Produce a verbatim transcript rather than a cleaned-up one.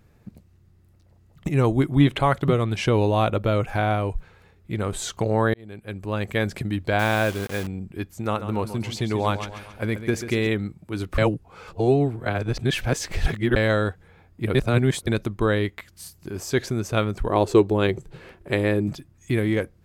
you know, we, we've talked about on the show a lot about how, you know, scoring and, and blank ends can be bad, and, and it's not, not the most, most interesting, interesting to watch. watch. I, think I think this, this game was a pro. Uh, this Nishpaskir, you know, Ithanustin at the break, the sixth and the seventh were also blanked, and you know, you got